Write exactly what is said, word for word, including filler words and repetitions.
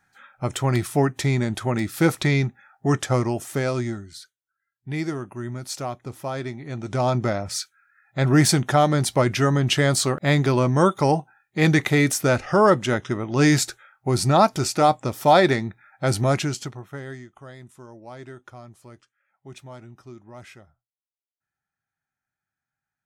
of twenty fourteen and twenty fifteen were total failures. Neither agreement stopped the fighting in the Donbass, and recent comments by German Chancellor Angela Merkel indicates that her objective, at least, was not to stop the fighting as much as to prepare Ukraine for a wider conflict which might include Russia.